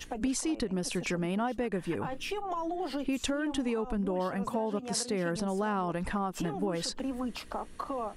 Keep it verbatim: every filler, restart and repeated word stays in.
"Be seated, Mister Germain, I beg of you." He turned to the open door and called up the stairs in a loud and confident voice,